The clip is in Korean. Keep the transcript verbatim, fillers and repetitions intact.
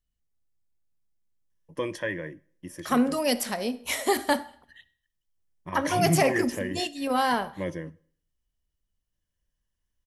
어떤 차이가 이- 있으신가요? 감동의 차이? 아, 감동의 차이, 감동의 그 차이. 분위기와 맞아요.